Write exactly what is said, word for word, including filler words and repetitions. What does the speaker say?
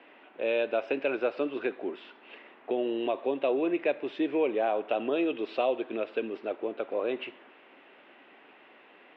é, da centralização dos recursos. Com uma conta única é possível olhar o tamanho do saldo que nós temos na conta corrente